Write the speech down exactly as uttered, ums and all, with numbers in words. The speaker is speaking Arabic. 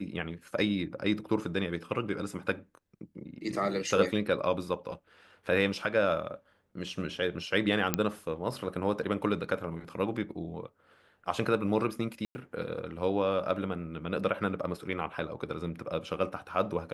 يعني في اي اي دكتور في الدنيا بيتخرج بيبقى لسه محتاج يتعلم يشتغل شويه. كلينيكال. اه بالظبط اه. فهي مش حاجه، مش مش عيب مش عيب يعني عندنا في مصر، لكن هو تقريبا كل الدكاتره لما بيتخرجوا بيبقوا، عشان كده بنمر بسنين كتير، آه، اللي هو قبل ما ن- ما نقدر احنا نبقى مسؤولين عن حالة او كده لازم تبقى شغال تحت حد وهكذا.